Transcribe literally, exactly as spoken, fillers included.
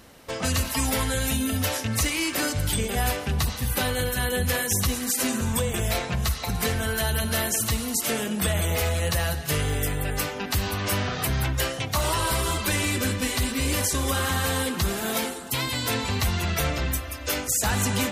But if you wanna leave, take good care. Hope you find a lot of nice things to wear, but then a lot of nice things turn bad out there. Oh baby, baby, it's a wide world. It's hard to get